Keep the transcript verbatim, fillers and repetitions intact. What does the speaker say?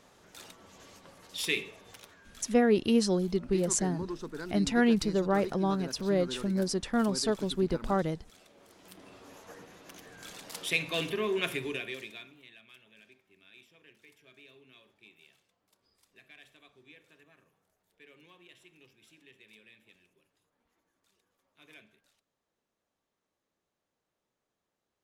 Very easily did we ascend, and turning to the right along its ridge from those eternal circles we departed,